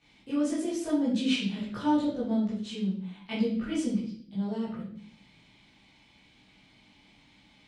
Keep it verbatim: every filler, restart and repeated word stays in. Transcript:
It was as if some magician had caught up the month of June and imprisoned it in a labyrinth.